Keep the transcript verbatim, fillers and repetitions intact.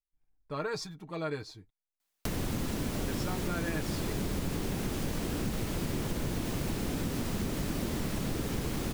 Τ' αρέσει τι του καλαρέσει. Εσάν τ' αρέσει.